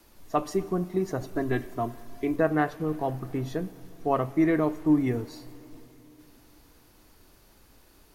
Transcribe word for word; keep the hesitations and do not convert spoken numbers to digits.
Subsequently suspended from international competition for a period of two years.